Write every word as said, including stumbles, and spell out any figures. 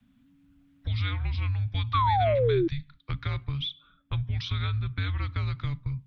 Poseu-los en un pot de vidre hermètic, a capes, empolsegant de pebre cada capa.